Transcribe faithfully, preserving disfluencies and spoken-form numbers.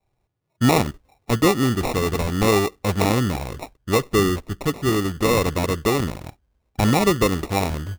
Mom, I don't mean to say that I know of my own knowledge. Just is to put you to good about it doing that. I'm not a bit inclined.